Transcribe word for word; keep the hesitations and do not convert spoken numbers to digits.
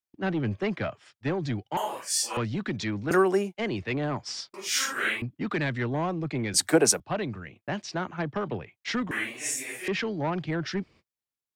not even think of. They'll do all this while you can do literally anything else. You can have your lawn looking as good as a putting green. That's not hyperbole. TruGreen is the official lawn care treatment.